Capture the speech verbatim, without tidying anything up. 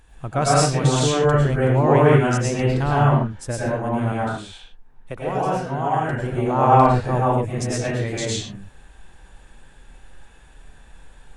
Augustus was sure to bring glory in his native town, said Apollonius. It was an honor to be allowed to help in his education.